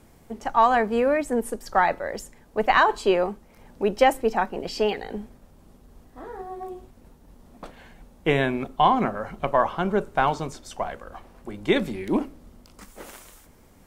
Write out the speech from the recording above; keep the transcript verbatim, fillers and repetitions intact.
To all our viewers and subscribers. Without you, we'd just be talking to Shannon. Hi. In honor of our one hundred thousandth subscriber, we give you